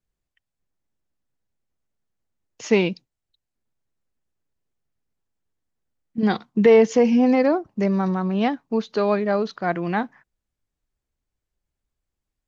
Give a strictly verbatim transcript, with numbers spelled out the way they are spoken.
Sí, no, de ese género de Mamma Mía, justo voy a ir a buscar una.